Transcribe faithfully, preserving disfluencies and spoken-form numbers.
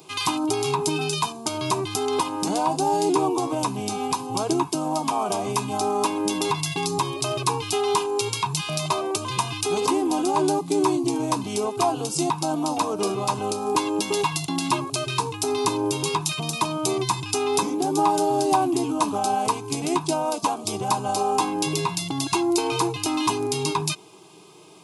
Nada ilungo beni, waruto amora inyo. Nachimo lwalo kiwinji wendi, okalo siepa maworo lwalo. Kinde moro yandi luonga, ikiricho jam jidala.